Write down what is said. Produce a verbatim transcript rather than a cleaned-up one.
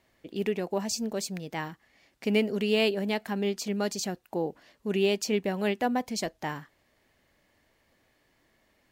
이루려고 하신 것입니다. 그는 우리의 연약함을 짊어지셨고 우리의 질병을 떠맡으셨다.